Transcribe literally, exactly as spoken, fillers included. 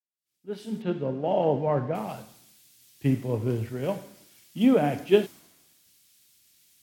Listen to the law of our God, people of Israel. You act just